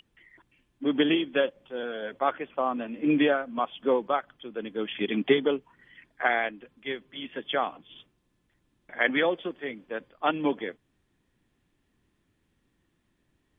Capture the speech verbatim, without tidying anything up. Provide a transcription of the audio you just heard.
We believe that uh, Pakistan and India must go back to the negotiating table and give peace a chance. And we also think that UNMUGIP